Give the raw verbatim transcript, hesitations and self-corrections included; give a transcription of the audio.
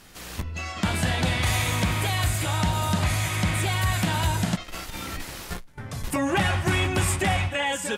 For every mistake, there's a